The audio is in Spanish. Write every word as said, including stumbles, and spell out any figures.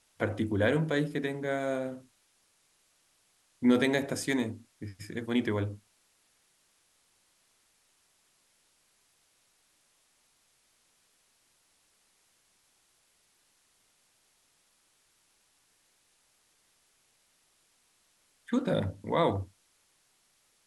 particular un país que tenga, no tenga estaciones. Es, es bonito igual. Chuta, wow.